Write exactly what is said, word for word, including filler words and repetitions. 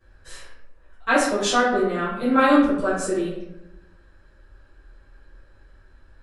I spoke sharply now, in my own perplexity.